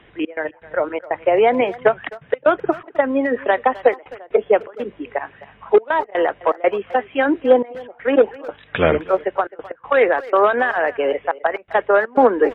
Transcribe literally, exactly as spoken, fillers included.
cumplieron las promesas que habían hecho, pero otro fue también el fracaso de la estrategia política. Jugar a la polarización tiene esos riesgos. Claro. Entonces, cuando se juega todo o nada, que desaparezca todo el mundo y